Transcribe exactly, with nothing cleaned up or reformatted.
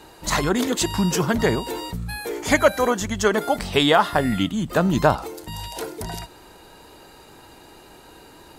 자연인 역시 분주한데요. 해가 떨어지기 전에 꼭 해야 할 일이 있답니다.